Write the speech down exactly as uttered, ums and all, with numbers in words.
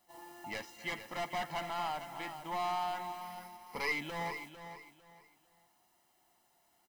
यस्य प्रपठनात् विद्वान् त्रैलोक्य